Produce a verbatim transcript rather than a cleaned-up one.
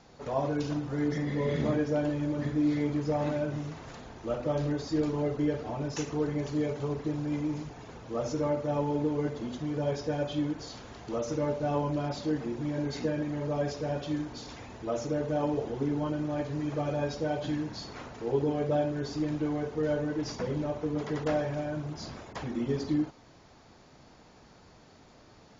Fathers and praise and glorified is thy name unto the ages. Amen. Let thy mercy, O Lord, be upon us according as we have hoped in thee. Blessed art thou, O Lord, teach me thy statutes. Blessed art thou, O Master, give me understanding of thy statutes. Blessed art thou, O Holy One, enlighten me by thy statutes. O Lord, thy mercy endureth forever, disdain not the work of thy hands. To thee is due